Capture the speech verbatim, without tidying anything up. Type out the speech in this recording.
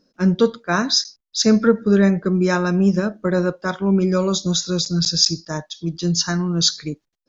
En tot cas, sempre podrem canviar la mida per adaptar-lo millor a les nostres necessitats, mitjançant un script.